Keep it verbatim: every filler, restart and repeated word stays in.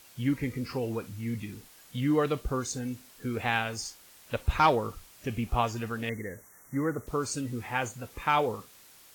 You can control what you do. You are the person who has the power to be positive or negative. You are the person who has the power